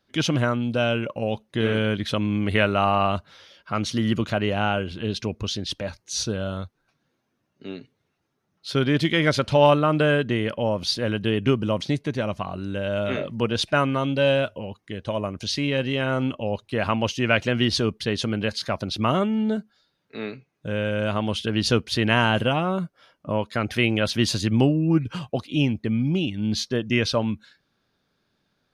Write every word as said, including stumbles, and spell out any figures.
mycket som händer och mm. eh, liksom hela hans liv och karriär eh, står på sin spets. Eh. Mm. Så det tycker jag är ganska talande, det, avs- eller det dubbelavsnittet i alla fall. Mm. Både spännande och eh, talande för serien. Och eh, han måste ju verkligen visa upp sig som en rättskaffens man. Mm. Eh, han måste visa upp sin ära. Och han tvingas visa sitt mod. Och inte minst det, det som